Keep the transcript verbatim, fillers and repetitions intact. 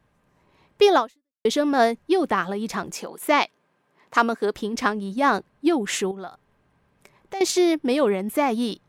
卞老师的学生们又打了一场球赛，他们和平常一样又输了，但是没有人在意，